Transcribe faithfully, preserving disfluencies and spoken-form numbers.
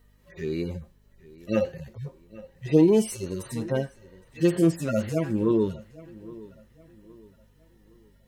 Že, že nie ste zo sveta, že som z vás hlavne úloha.